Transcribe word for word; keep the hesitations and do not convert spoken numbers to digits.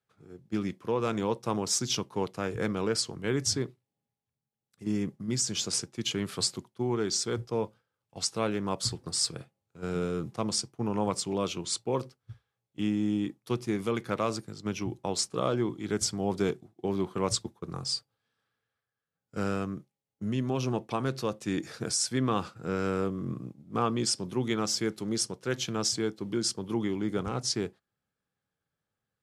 bili prodani od tamo, slično kao taj M L S u Americi. I mislim što se tiče infrastrukture i sve to, Australija ima apsolutno sve. E, tamo se puno novaca ulaže u sport i to ti je velika razlika između Australiju i recimo ovdje, ovdje u Hrvatsku kod nas. E, mi možemo pametovati svima, e, ma, mi smo drugi na svijetu, mi smo treći na svijetu, bili smo drugi u Liga nacije.